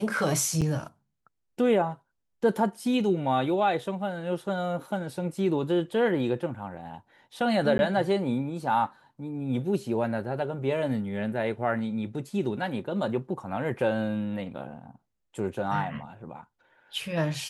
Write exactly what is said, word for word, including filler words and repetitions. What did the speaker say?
挺可惜的。对呀，这他嫉妒嘛，由爱生恨，又恨恨生嫉妒，这这是一个正常人。剩下的人那嗯，些你你想，你你不喜欢的，他他跟别人的女人在一块儿，你你不嫉妒，那你根本就不可能是真那个，就是真爱哎，嘛，是吧？确实。